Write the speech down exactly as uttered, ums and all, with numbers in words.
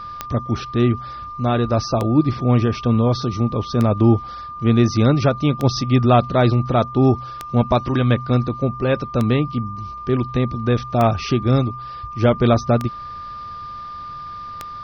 para custeio na área da saúde. Foi uma gestão nossa junto ao senador veneziano. Já tinha conseguido lá atrás um trator, uma patrulha mecânica completa também, que pelo tempo deve estar chegando já pela cidade de